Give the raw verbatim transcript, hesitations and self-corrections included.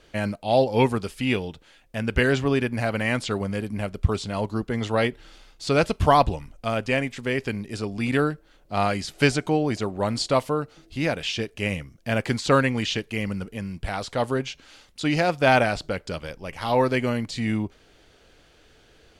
and all over the field. And the Bears really didn't have an answer when they didn't have the personnel groupings right. So that's a problem. Uh, Danny Trevathan is a leader. Uh, he's physical. He's a run stuffer. He had a shit game and a concerningly shit game in the in pass coverage. So you have that aspect of it. Like, how are they going to